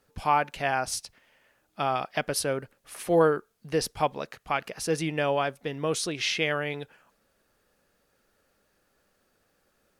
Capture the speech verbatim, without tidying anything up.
podcast uh, episode for this public podcast. As you know, I've been mostly sharing